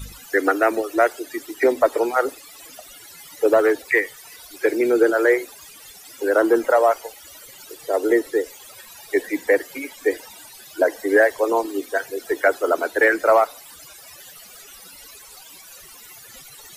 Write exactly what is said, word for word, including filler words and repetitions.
demandamos la sustitución patronal, toda vez que en términos de la Ley Federal del Trabajo establece que si persiste la actividad económica, en este caso la materia del trabajo,